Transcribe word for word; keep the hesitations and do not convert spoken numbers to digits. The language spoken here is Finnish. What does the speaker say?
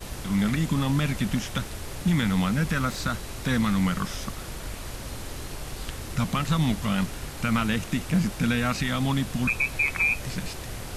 ja liikunnan merkitystä nimenomaan etelässä teemanumerossa. Tapansa mukaan tämä lehti käsittelee asiaa monipuolisesti.